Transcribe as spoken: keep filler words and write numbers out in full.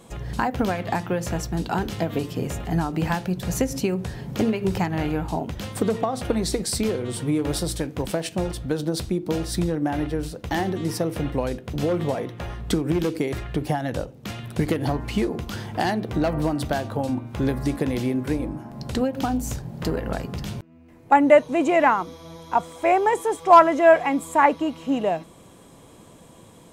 I provide accurate assessment on every case, and I'll be happy to assist you in making Canada your home. For the past twenty-six years, we have assisted professionals, business people, senior managers, and the self-employed worldwide to relocate to Canada. We can help you and loved ones back home live the Canadian dream. Do it once, do it right. Pandit Vijay Ram, a famous astrologer and psychic healer.